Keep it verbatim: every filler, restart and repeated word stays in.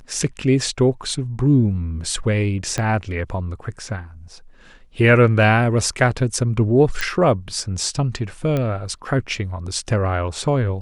Sickly stalks of broom swayed sadly upon the quicksands. Here and there were scattered some dwarf shrubs and stunted firs crouching on the sterile soil.